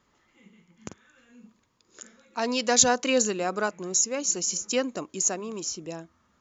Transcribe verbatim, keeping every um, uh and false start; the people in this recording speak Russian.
они даже отрезали обратную связь с ассистентом и самими себя